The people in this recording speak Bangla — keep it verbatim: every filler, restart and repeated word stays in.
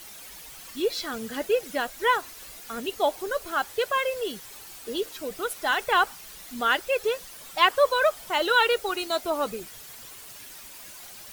কি সাংঘাতিক যাত্রা! আমি কখনো ভাবতে পারিনি এই ছোট স্টার্টআপ মার্কেটে এত বড় খেলোয়াড়ে পরিণত হবে।